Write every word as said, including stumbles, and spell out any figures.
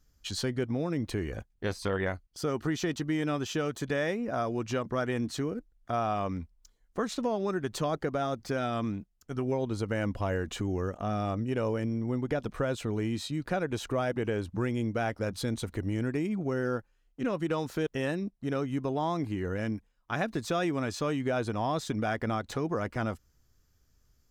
Should say good morning to you. Yes, sir. Yeah. So appreciate you being on the show today. Uh, we'll jump right into it. Um, first of all, I wanted to talk about um, the World is a Vampire tour. Um, you know, and when we got the press release, you kind of described it as bringing back that sense of community where, you know, if you don't fit in, you know, you belong here. And I have to tell you, when I saw you guys in Austin back in October, I kind of